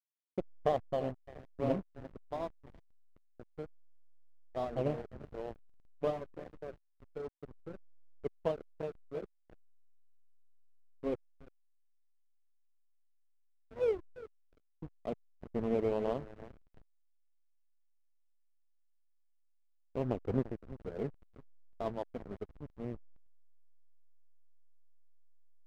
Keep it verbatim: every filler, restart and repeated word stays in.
Oh my goodness, it's very. I'm up in the